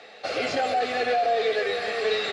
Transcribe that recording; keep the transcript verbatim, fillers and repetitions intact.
İnşallah yine bir araya geliriz.